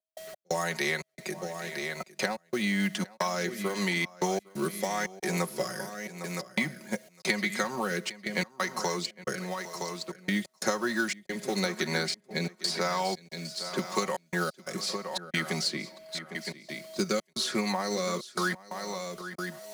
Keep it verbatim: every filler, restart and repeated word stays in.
blind and naked, blind and counsel you to buy from me gold refined in the fire. In the you can become rich in white clothes, in white clothes. You cover your shameful nakedness and salve to put on your eyes. You can see. You can see. To those whom I love, my love.